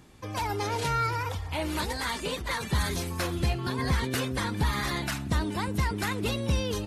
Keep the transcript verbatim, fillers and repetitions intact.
Emang lagi tampan, memang lagi tampan, tampan tampan gini.